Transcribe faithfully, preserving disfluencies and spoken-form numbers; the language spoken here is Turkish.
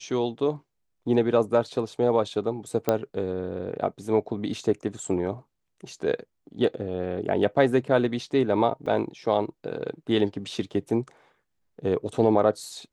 şey oldu. Yine biraz ders çalışmaya başladım. Bu sefer e, ya bizim okul bir iş teklifi sunuyor. İşte ya- e, yani yapay zeka ile bir iş değil ama ben şu an e, diyelim ki bir şirketin e, otonom araç